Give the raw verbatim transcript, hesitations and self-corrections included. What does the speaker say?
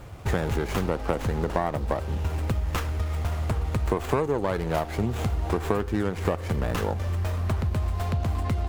transition by pressing the bottom button. For further lighting options, refer to your instruction manual.